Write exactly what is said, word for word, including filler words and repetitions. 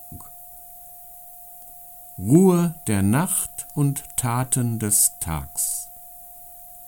Ruhe der Nacht und Taten des Tags.